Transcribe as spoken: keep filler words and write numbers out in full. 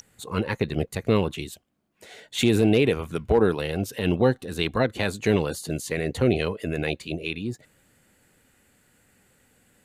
on academic technologies. She is a native of the borderlands and worked as a broadcast journalist in San Antonio in the nineteen eighties